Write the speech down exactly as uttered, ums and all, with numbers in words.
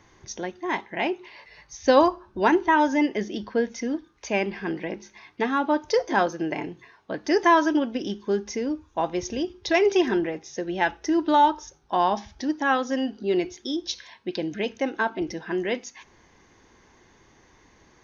It's like that, right? So one thousand is equal to ten hundreds. Now how about two thousand then? Well, two thousand would be equal to, obviously, twenty hundreds. So we have two blocks of two thousand units each. We can break them up into hundreds.